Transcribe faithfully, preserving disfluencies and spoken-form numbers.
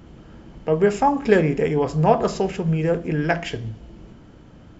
but we found clearly that it was not a social media election